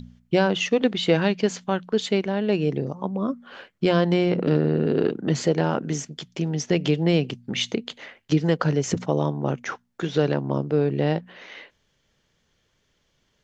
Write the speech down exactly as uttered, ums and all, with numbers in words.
Ya şöyle bir şey, herkes farklı şeylerle geliyor ama yani e, mesela biz gittiğimizde Girne'ye gitmiştik. Girne Kalesi falan var. Çok güzel ama böyle